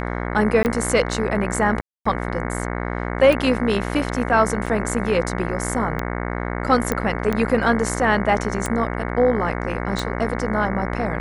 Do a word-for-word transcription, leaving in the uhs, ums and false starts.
I'm going to set you an example of confidence. They give me fifty thousand francs a year to be your son. Consequently, you can understand that it is not at all likely I shall ever deny my parents